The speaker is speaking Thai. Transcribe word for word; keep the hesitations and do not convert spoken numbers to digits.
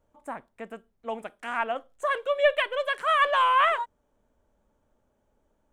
จากแกจะลงจากคานแล้วฉันก็มีโอกาสจะลงจากคานเหรอ